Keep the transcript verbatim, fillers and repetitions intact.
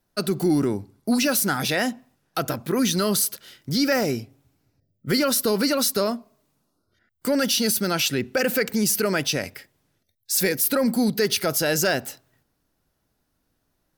A tu kůru. Úžasná, že? A ta pružnost. Dívej. Viděl jsi to, viděl jsi to? Konečně jsme našli perfektní stromeček. svět stromků tečka cé zet